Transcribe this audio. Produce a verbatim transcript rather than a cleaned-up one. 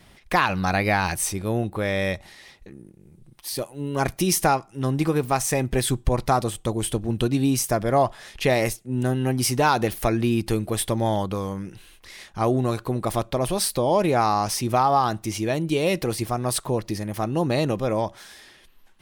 calma ragazzi, comunque un artista non dico che va sempre supportato sotto questo punto di vista, però cioè non, non gli si dà del fallito in questo modo a uno che comunque ha fatto la sua storia, si va avanti, si va indietro, si fanno ascolti, se ne fanno meno, però